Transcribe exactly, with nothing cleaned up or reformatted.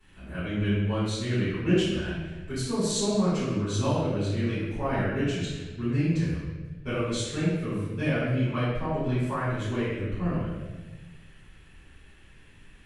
And having been once nearly a rich man, but still so much of the result of his nearly prior riches remained to him, that on the strength of them he might probably find his way into Parliament.